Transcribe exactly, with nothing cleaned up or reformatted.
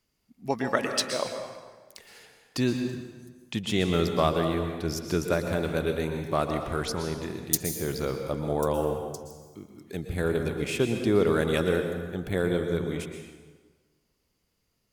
we'll be ready to go. Do, do G M Os bother you? Does does that kind of editing bother you personally? Do, do you think there's a, a moral imperative that we shouldn't do it, or any other imperative that we should?